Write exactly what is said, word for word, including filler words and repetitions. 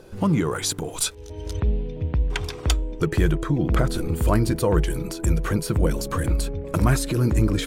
on Eurosport. The Pierre de Poule pattern finds its origins in the Prince of Wales print, a masculine English